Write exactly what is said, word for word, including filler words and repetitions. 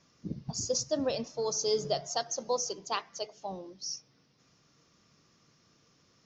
A system reinforces the acceptable syntactic forms.